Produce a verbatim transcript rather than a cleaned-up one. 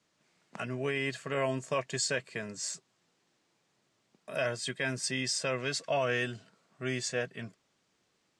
and wait for around thirty seconds. As you can see, service oil reset in